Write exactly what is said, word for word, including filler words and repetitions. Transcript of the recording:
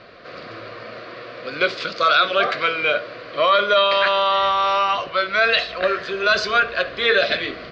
ونلف طال عمرك بال هلا بالملح والفلفل الاسود اديله يا حبيبي.